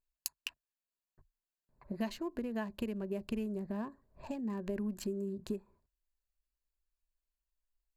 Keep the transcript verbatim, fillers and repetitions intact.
Gacumbĩrĩ ga kĩrĩma gĩa Kĩrĩnyaga hena therũji nyingĩ.